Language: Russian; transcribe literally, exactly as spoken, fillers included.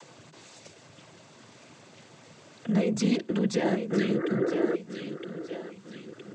Найди Дудя на ютубе.